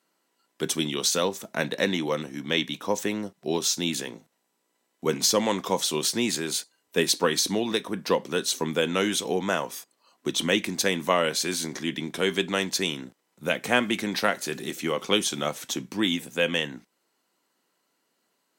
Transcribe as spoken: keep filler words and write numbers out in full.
between yourself and anyone who may be coughing or sneezing. When someone coughs or sneezes, they spray small liquid droplets from their nose or mouth, which may contain viruses including COVID nineteen, that can be contracted if you are close enough to breathe them in.